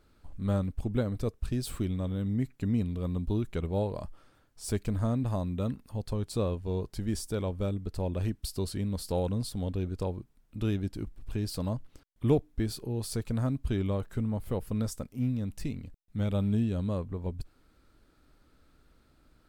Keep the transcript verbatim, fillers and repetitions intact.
Men problemet är att prisskillnaden är mycket mindre än den brukade vara. Second hand-handeln har tagits över till viss del av välbetalda hipsters i innerstaden som har drivit, av, drivit upp priserna. Loppis och second hand-prylar kunde man få för nästan ingenting, medan nya möbler var